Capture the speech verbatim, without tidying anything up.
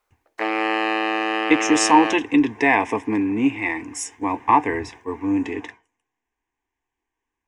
It resulted in the death of many Nihangs, while others were wounded.